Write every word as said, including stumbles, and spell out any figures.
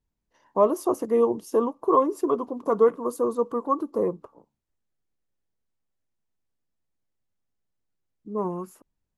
Olha só, você ganhou, você lucrou em cima do computador que você usou por quanto tempo? Nossa.